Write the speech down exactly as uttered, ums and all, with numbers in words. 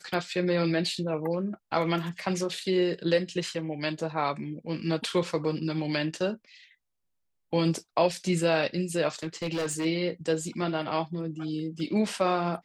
knapp vier Millionen Menschen da wohnen, aber man hat- kann so viel ländliche Momente haben und naturverbundene Momente. Und auf dieser Insel, auf dem Tegeler See, da sieht man dann auch nur die, die Ufer